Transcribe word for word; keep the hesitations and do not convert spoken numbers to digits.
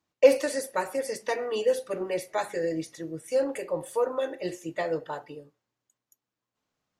Estos espacios están unidos por un espacio de distribución que conforman el citado patio.